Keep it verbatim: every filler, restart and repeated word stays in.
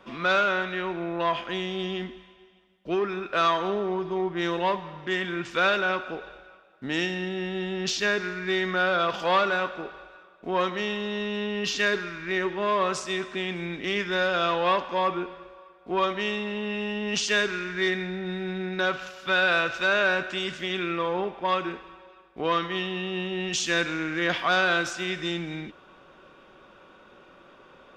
الرحمن الرحيم قل أعوذ برب الفلق من شر ما خلق ومن شر غاسق إذا وقب ومن شر النفاثات في العقد ومن شر حاسد